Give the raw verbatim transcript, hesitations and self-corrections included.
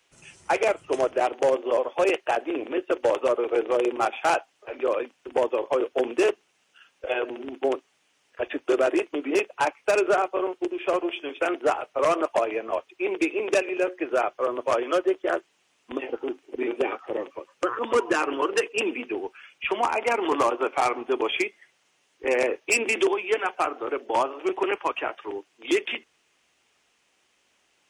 اگر شما در بازارهای قدیم مثل بازار رضای مشهد یا بازارهای عمده تشریف ببرید میبینید اکثر زعفران فروش ها روش نوشتن زعفران قاینات. این به این دلیل است که زعفران قاینات یکی از محبوب‌ترین زعفران هاست. اما در مورد این ویدیو شما اگر ملاحظه فرموده باشید این ویدیو یه نفر داره باز میکنه پاکت رو، یکی